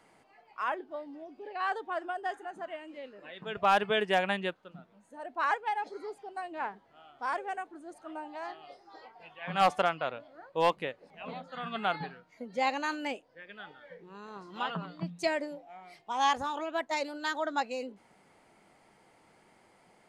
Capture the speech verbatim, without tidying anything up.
వాళ్ళు ముగ్గురు కాదు పది మంది వచ్చినా సరే ఏం చేయలేదు. అయిపోయి పారిపోయాడు జగన్ అని చెప్తున్నారు. సరే పారిపోయినప్పుడు చూసుకుందాంగా, పారిపోయినప్పుడు చూసుకుందాంగా. జగన్ వస్తారంటారు. ఓకే, ఎవరు వస్తారు అనుకున్నారు మీరు? జగన్ అన్నయ్య. జగన్ అన్న ఇచ్చాడు. పదహారు సంవత్సరాలు బట్టి ఆయన ఉన్నా కూడా మాకేం